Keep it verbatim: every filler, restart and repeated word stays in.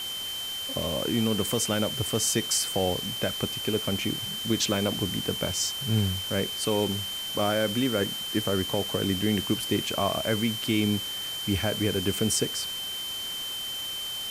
uh, you know, the first lineup, the first six for that particular country, which lineup would be the best, mm. right? So, but I believe, right, if I recall correctly, during the group stage, uh, every game we had, we had a different six.